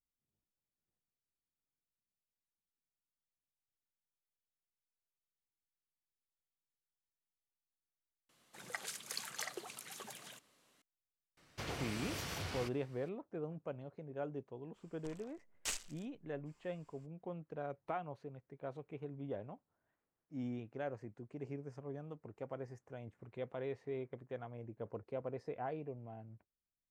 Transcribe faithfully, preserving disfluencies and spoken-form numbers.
Sí, podrías verlos, te da un paneo general de todos los superhéroes y la lucha en común contra Thanos en este caso, que es el villano. Y claro, si tú quieres ir desarrollando por qué aparece Strange, por qué aparece Capitán América, por qué aparece Iron Man,